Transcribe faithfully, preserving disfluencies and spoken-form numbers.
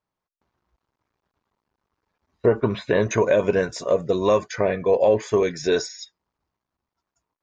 Circumstantial evidence of the love triangle also exists.